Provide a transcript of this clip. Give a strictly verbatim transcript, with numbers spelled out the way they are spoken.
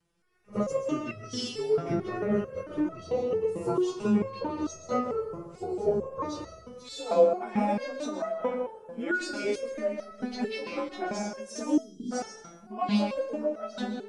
That's the historic indictment that could result in the first criminal charges ever for a former president. So, I had to write about New York State is preparing for potential protests and civil wars, much like the former president.